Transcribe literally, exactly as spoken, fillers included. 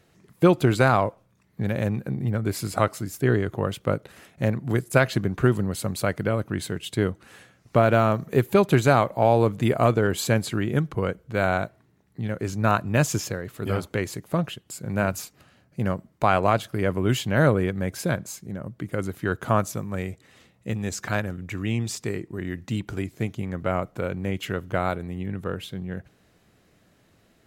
filters out, and, and, and you know, this is Huxley's theory, of course, but and it's actually been proven with some psychedelic research too. But um, it filters out all of the other sensory input that, you know, is not necessary for yeah. those basic functions. And that's, you know, biologically, evolutionarily, it makes sense, you know, because if you're constantly in this kind of dream state where you're deeply thinking about the nature of God and the universe, and you're